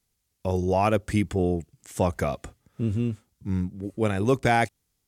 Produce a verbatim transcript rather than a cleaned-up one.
a lot of people fuck up. Mm-hmm. When I look back